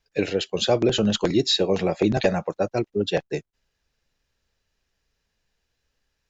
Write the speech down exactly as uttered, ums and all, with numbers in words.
Els responsables són escollits segons la feina que han aportat al projecte.